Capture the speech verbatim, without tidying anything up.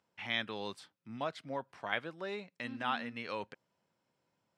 handled much more privately and mm-hmm. not in the open.